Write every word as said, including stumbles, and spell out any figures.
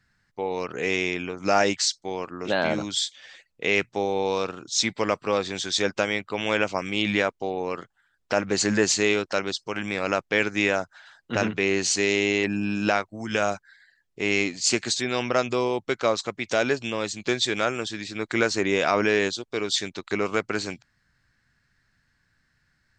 por eh, los likes, por los Claro. views, eh, por, sí, por la aprobación social también como de la familia, por tal vez el deseo, tal vez por el miedo a la pérdida, tal Ujú. vez eh, la gula. Eh, sé que estoy nombrando pecados capitales, no es intencional, no estoy diciendo que la serie hable de eso, pero siento que los representa